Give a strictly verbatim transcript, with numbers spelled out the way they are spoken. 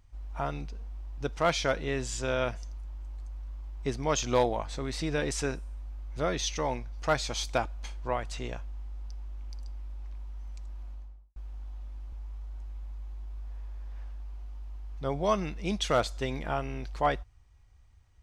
and the pressure is uh, is much lower. So we see that it's a very strong pressure step right here. Now, one interesting and quite